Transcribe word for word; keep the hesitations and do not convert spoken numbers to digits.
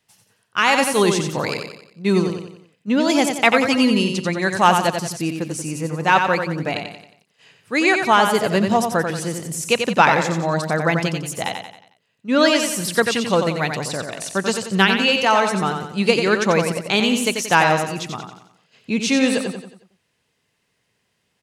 I have a solution for you. Nuuly. Nuuly has everything you need to bring your closet up to speed for the season without breaking the bank. Free your closet of impulse purchases and skip the buyer's remorse by renting instead. Nuuly is a subscription clothing rental service. For just ninety-eight dollars a month, you get your choice of any six styles each month. You choose